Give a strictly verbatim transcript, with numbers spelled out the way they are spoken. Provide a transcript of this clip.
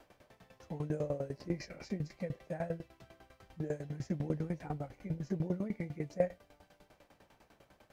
On a été chercher du capital de M. Baudouin est embarqué. M. Baudouin, quand il était